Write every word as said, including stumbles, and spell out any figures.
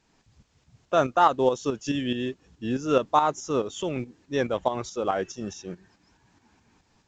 但大多是基于一日八次诵念的方式来进行。